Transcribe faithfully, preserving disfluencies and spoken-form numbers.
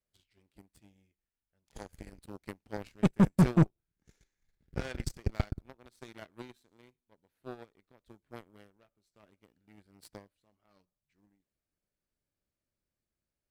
just drinking tea and coffee and talking posh written until early stage, like, I'm not going to say like recently, but before it got to a point where rappers started getting losing stuff somehow. Drew